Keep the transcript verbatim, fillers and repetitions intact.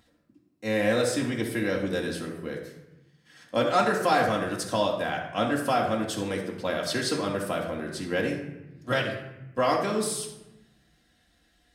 And let's see if we can figure out who that is real quick. An under five hundred, let's call it that. Under five hundreds who will make the playoffs. Here's some under five hundreds. You ready? Ready. Broncos,